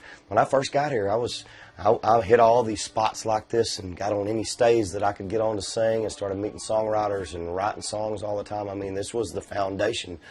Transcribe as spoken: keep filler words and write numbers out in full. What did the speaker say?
When I first got here, I was I, I hit all these spots like this and got on any stage that I could get on to sing and started meeting songwriters and writing songs all the time. I mean, this was the foundation